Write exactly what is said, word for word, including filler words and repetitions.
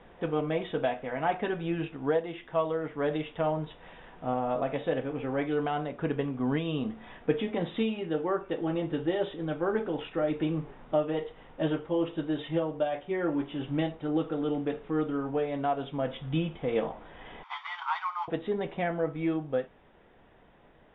to the mesa back there. And I could have used reddish colors, reddish tones. Uh, like I said, if it was a regular mountain, it could have been green. But you can see the work that went into this in the vertical striping of it, as opposed to this hill back here, which is meant to look a little bit further away and not as much detail. And then I don't know if it's in the camera view, but